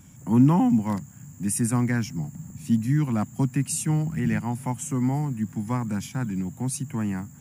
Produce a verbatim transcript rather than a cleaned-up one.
Au nombre de ces engagements figure la protection et le renforcement du pouvoir d'achat de nos concitoyens